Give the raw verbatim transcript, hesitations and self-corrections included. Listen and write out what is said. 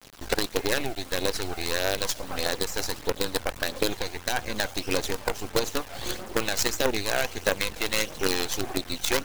territorial y brindar la seguridad a las comunidades de este sector del departamento del Caquetá, en articulación, por supuesto, con la sexta brigada, que también tiene dentro de su jurisdicción